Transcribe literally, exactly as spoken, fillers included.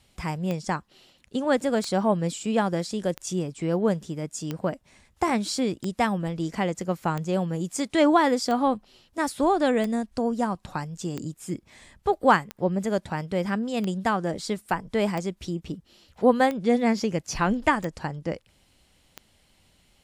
台面上，因为这个时候我们需要的是一个解决问题的机会。但是一旦我们离开了这个房间，我们一致对外的时候，那所有的人呢都要团结一致，不管我们这个团队他面临到的是反对还是批评，我们仍然是一个强大的团队。